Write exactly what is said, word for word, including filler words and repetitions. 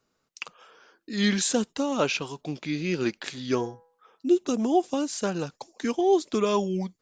Il s'attache à reconquérir les clients, notamment face à la concurrence de la route.